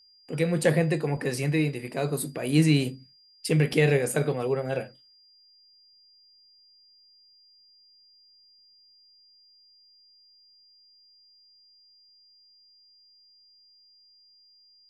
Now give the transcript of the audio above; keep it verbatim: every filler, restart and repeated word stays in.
Porque hay mucha gente como que se siente identificado con su país y siempre quiere regresar como de alguna manera.